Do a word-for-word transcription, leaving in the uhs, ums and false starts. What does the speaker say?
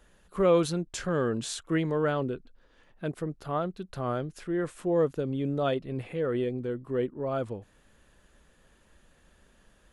Crows and terns scream around it, and from time to time three or four of them unite in harrying their great rival.